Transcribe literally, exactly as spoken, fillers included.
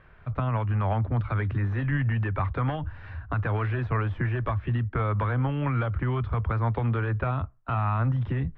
Lors d'une rencontre avec les élus du département. Interrogée sur le sujet par Philippe Brémond, la plus haute représentante de l'État a indiqué